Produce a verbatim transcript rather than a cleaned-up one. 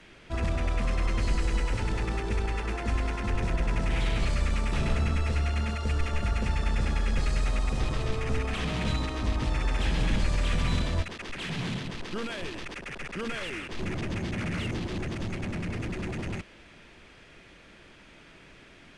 Grenade! Grenade!